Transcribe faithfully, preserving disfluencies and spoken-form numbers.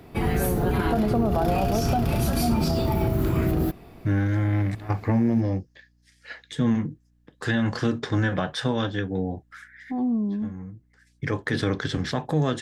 북한에 선물 많이 하고 했다니까. 음, 아, 그러면은 좀 그냥 그 돈에 맞춰가지고 음. 좀 이렇게 저렇게 좀 섞어가지고